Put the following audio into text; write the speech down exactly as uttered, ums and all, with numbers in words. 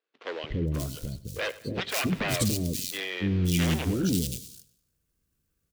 prolonging the process. Right? We talked about in January